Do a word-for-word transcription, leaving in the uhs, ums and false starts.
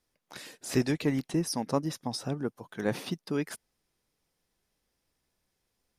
Ces deux qualités sont indispensables pour que la phytoextraction